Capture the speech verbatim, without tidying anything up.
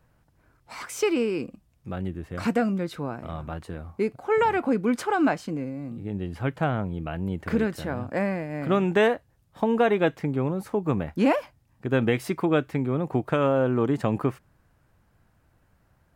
확실히 많이 드세요? 가당음료 좋아해요. 아, 맞아요. 이 콜라를 거의 물처럼 마시는. 이게 이제 설탕이 많이 들어있잖아요. 그렇죠. 예, 예. 그런데 헝가리 같은 경우는 소금에. 예? 그다음 멕시코 같은 경우는 고칼로리 정크